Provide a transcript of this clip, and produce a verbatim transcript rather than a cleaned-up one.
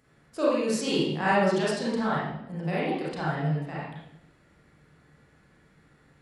So you see, I was just in time, in the very nick of time, in fact.